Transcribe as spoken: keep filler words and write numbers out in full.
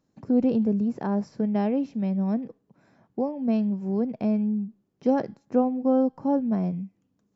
included in the list are Sundaresh Menon Wong Meng Voon and George Dromgold Coleman